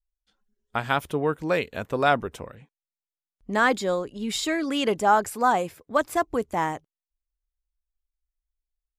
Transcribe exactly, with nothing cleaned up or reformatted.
I have to work late at the laboratory. Nigel, you sure lead a dog's life. What's up with that?